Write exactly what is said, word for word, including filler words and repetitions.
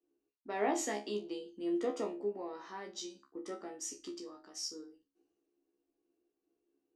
Barasa Idi ni mtoto mkubwa wa Haji kutoka msikiti wa Kasulu.